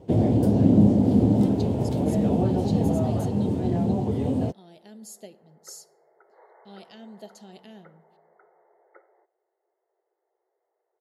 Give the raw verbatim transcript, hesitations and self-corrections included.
I am statements. I am that I am.